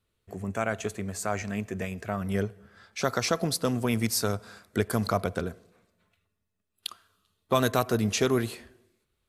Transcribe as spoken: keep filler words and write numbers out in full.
cuvântarea acestui mesaj înainte de a intra în el. Așa că, așa cum stăm, vă invit să plecăm capetele. Doamne Tată din ceruri,